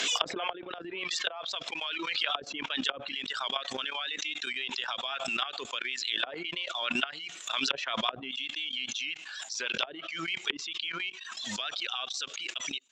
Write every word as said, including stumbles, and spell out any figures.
अस्सलाम वालेकुम नाज़रीन, जिस तरह आप सबको मालूम है कि आज सीएम पंजाब के लिए इंतखाबात होने वाले थे, तो ये इंतखाबात ना तो परवेज़ इलाही ने और ना ही हमजा शहबाज ने जीते। ये जीत जरदारी की हुई, पैसे की हुई। बाकी आप सबकी अपनी